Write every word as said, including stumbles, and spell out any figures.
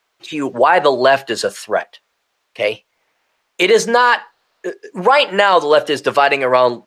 to you why the left is a threat, okay? It is not, right now the left is dividing around